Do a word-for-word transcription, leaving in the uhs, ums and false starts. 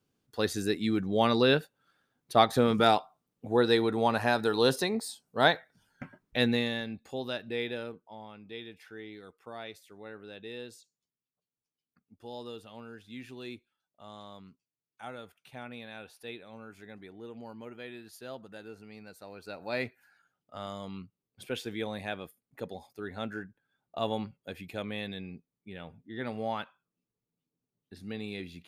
places that you would want to live. Talk to them about where they would want to have their listings, right? And then pull that data on DataTree or Price or whatever that is. Pull all those owners. Usually um, out of county and out of state owners are going to be a little more motivated to sell, but that doesn't mean that's always that way. Um, especially if you only have a couple, three hundred of them. If you come in and, you know, you're going to want as many as you